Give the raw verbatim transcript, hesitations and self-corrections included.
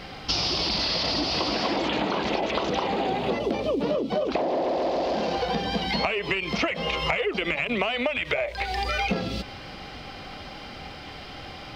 I've been tricked. I'll demand my money back.